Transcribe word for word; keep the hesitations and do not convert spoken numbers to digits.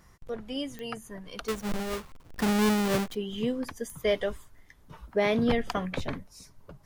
For these reasons, it is more convenient to use the set of Wannier functions.